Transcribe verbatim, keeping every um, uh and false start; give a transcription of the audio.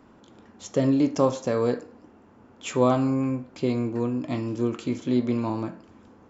Stanley Toft Stewart Chuan Keng Boon and Zulkifli Bin Mohamed